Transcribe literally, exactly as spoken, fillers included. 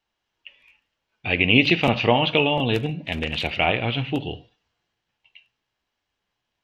Wy genietsje fan it Frânske lânlibben en binne sa frij as in fûgel.